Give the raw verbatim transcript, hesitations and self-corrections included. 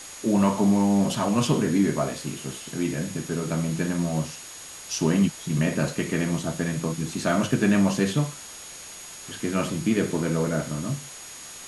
Uno como, o sea, uno sobrevive, vale, sí, eso es evidente, pero también tenemos sueños y metas que queremos hacer. Entonces, si sabemos que tenemos eso, pues que nos impide poder lograrlo, ¿no?